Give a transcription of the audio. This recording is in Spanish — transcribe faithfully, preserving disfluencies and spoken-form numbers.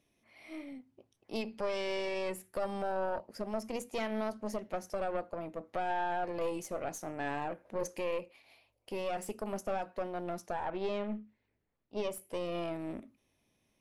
Y pues como somos cristianos, pues el pastor habló con mi papá, le hizo razonar, pues que, que así como estaba actuando no estaba bien. Y este